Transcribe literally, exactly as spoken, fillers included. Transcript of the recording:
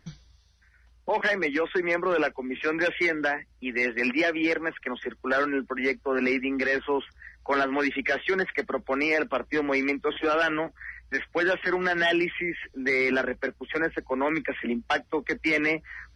Oh, Jaime, yo soy miembro de la Comisión de Hacienda y desde el día viernes que nos circularon el proyecto de ley de ingresos con las modificaciones que proponía el Partido Movimiento Ciudadano, después de hacer un análisis de las repercusiones económicas, el impacto que tiene,